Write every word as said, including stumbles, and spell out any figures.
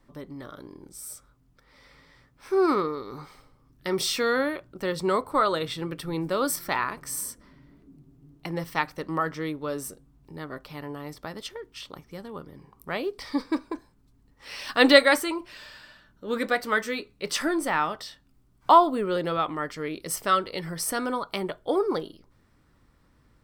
But nuns. Hmm. I'm sure there's no correlation between those facts and the fact that Marjorie was never canonized by the church like the other women, right? I'm digressing. We'll get back to Marjorie. It turns out all we really know about Marjorie is found in her seminal and only